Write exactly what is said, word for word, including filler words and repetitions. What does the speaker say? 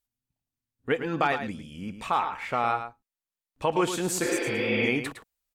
Written by Li Pa Sha. Published in sixteen May